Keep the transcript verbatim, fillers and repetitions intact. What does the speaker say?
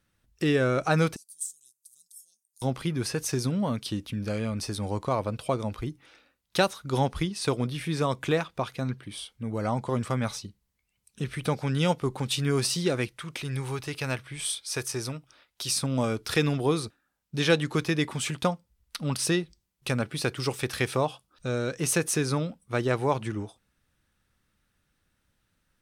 Et euh, à noter que sur les Grands Prix de cette saison, hein, qui est une, d'ailleurs une saison record à vingt-trois Grands Prix, quatre Grands Prix seront diffusés en clair par Canal plus. Donc voilà, encore une fois, merci. Et puis tant qu'on y est, on peut continuer aussi avec toutes les nouveautés Canal plus cette saison, qui sont euh, très nombreuses. Déjà du côté des consultants, on le sait, Canal plus a toujours fait très fort, euh, et cette saison va y avoir du lourd.